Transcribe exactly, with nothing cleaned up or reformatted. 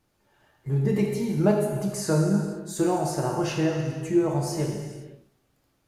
Le détective Matt Dixon se lance à la recherche du tueur en série.